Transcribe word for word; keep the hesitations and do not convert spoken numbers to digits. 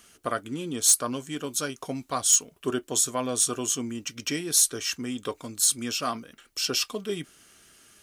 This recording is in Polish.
Pragnienie stanowi rodzaj kompasu, który pozwala zrozumieć, gdzie jesteśmy i dokąd zmierzamy. Przeszkody i